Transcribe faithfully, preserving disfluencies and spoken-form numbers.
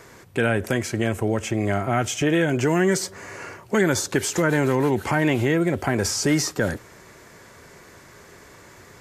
G'day, thanks again for watching uh, Art Studio and joining us. We're going to skip straight into a little painting here. We're going to paint a seascape.